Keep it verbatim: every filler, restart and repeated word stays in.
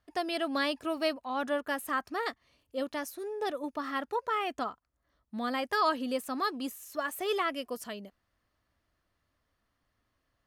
त मेरो माइक्रोवेभ अर्डरका साथमा एउटा सुन्दर उपहार पो पाएँ त। मलाई त अहिलेसम्म विश्वासै लागेको छैन।